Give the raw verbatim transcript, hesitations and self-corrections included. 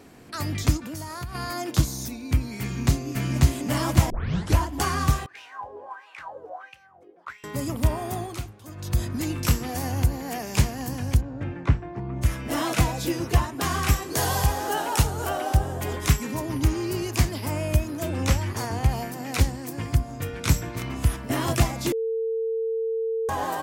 I'm too blind to see. Now that you got my, now you wanna put me down. Now that you got my love, you won't even hang around. Now that you